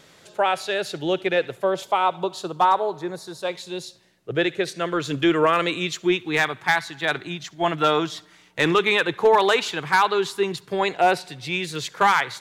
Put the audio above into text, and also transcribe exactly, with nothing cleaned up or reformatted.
Process of looking at the first five books of the Bible, Genesis, Exodus, Leviticus, Numbers, and Deuteronomy. Each week we have a passage out of each one of those and looking at the correlation of how those things point us to Jesus Christ.